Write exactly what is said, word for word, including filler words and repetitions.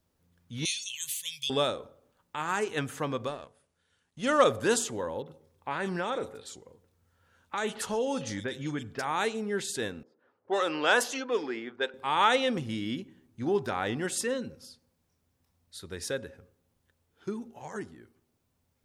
You are from below. I am from above. You're of this world. I'm not of this world. I told you that you would die in your sins. For unless you believe that I am he, you will die in your sins. So they said to him, Who are you?